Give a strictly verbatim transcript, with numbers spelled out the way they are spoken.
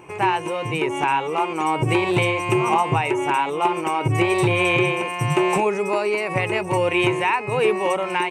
তা যদি সালন দিলে অবাই সালন দিলে খুশবয়ে ফেটে বরি জাগই বড় নাই